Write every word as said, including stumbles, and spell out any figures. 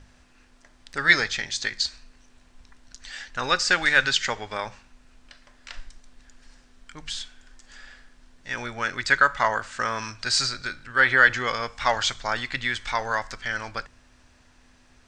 the relay change states. Now let's say we had this trouble bell. Oops. And we went. We took our power from. This is right here. I drew a power supply. You could use power off the panel, but